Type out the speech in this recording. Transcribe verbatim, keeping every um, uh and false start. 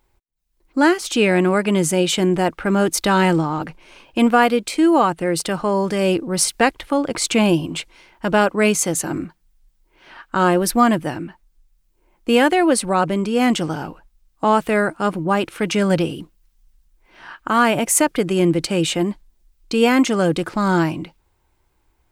Last year, an organization that promotes dialogue invited two authors to hold a respectful exchange about racism. I was one of them. The other was Robin DiAngelo, author of White Fragility. I accepted the invitation. DiAngelo declined.